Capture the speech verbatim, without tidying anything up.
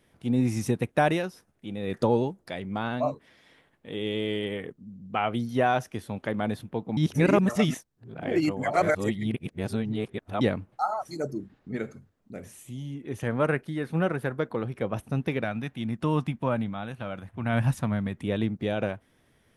Tiene diecisiete hectáreas, tiene de todo, caimán, Wow. eh, babillas, que son caimanes un poco... Y Sí, Ramesis, la y me habla soy Ah, mira tú, mira tú. Dale. Sí, esa en Barranquilla es una reserva ecológica bastante grande, tiene todo tipo de animales. La verdad es que una vez hasta me metí a limpiar